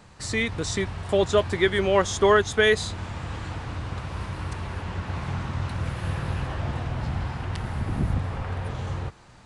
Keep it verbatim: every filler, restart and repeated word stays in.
Seat, the seat folds up to give you more storage space.